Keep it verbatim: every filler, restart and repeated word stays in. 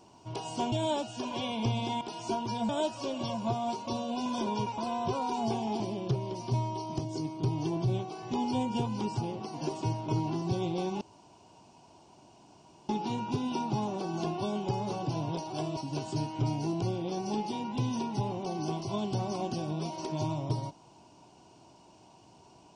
संगसने संगसने हाथों में उठा है जब तूने तूने जब से जब तूने मुझे दीवाना बना रखा जब तूने मुझे दीवाना बना रखा।